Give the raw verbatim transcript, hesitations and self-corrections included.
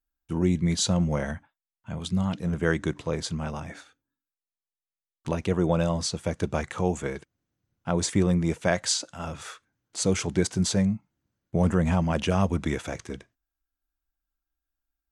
to read me somewhere. I was not in a very good place in my life. Like everyone else affected by COVID, I was feeling the effects of social distancing, wondering how my job would be affected.